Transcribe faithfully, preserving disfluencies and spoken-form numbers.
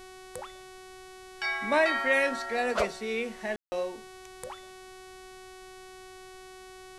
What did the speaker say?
My friends, claro que sí. Hello.